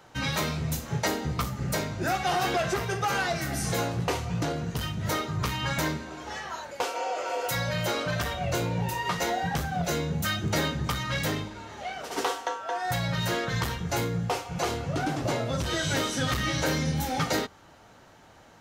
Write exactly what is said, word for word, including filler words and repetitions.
Yokohama, check the vibes.